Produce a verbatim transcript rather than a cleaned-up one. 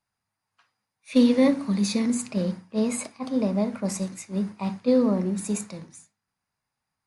Fewer collisions take place at level crossings with active warning systems.